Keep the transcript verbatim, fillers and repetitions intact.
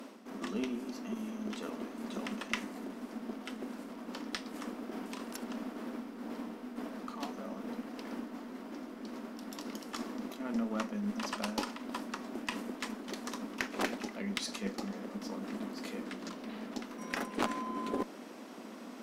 Ladies and gentlemen, gentlemen. Call out. Got no weapon, that's bad. I can just kick, right? That's all I can do is kick.